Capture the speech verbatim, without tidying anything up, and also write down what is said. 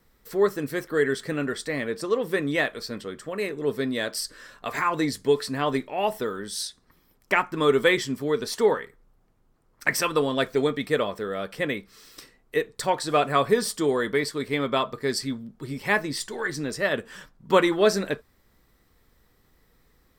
fourth and fifth graders can understand. It's a little vignette, essentially, twenty-eight little vignettes of how these books and how the authors got the motivation for the story. Like some of the one, like the Wimpy Kid author, uh, Kenny, it talks about how his story basically came about because he he had these stories in his head, but he wasn't a